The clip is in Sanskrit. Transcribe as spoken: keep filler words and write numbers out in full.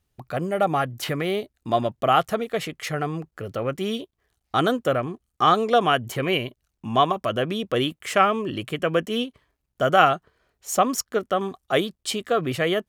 कन्नडमाध्यमे मम प्राथमिकशिक्षणं कृतवती अनन्तरम् आङ्ग्लमाध्यमे मम पदवीपरीक्षां लिखितवती तदा संस्कृतम् ऐच्छिकविषयत्